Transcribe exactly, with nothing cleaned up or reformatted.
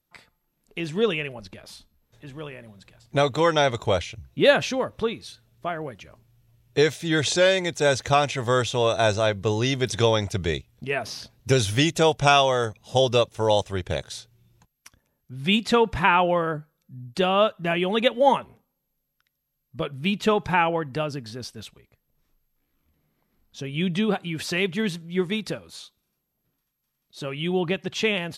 is really anyone's guess. Is really anyone's guess. Now, Gordon, I have a question. Yeah, sure. Please. Fire away, Joe. If you're saying it's as controversial as I believe it's going to be. Yes. Does veto power hold up for all three picks? Veto power does. Now, you only get one. But veto power does exist this week. So you do. You've saved your, your vetoes. So you will get the chance